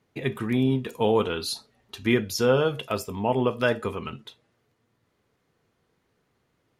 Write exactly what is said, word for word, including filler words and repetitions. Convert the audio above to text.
They agreed orders, to be observed as the model of their government.